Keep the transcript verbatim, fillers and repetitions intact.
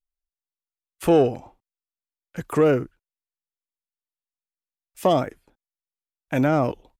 four. A crow. five. An owl.